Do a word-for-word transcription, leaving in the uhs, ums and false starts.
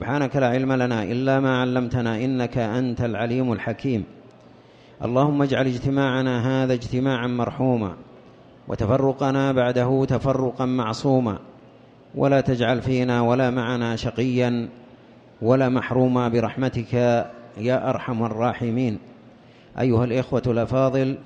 سبحانك لا علم لنا إلا ما علمتنا إنك أنت العليم الحكيم. اللهم اجعل اجتماعنا هذا اجتماعا مرحوما وتفرقنا بعده تفرقا معصوما، ولا تجعل فينا ولا معنا شقيا ولا محروما برحمتك يا أرحم الراحمين. أيها الإخوة الأفاضل،